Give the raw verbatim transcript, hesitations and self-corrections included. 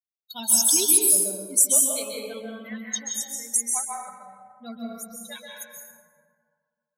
Kosciuszko is located on the natural space parkway northeast of Jackson.